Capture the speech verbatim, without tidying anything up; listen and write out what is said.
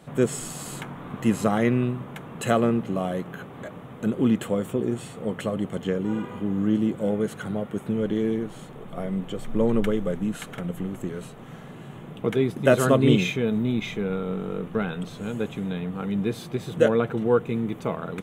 this design talent like an Uli Teufel is, or Claudio Pagelli, who really always come up with new ideas. I'm just blown away by these kind of luthiers. Well, these, these That's are niche, uh, niche uh, brands uh, that you name. I mean, this this is that more like a working guitar, I would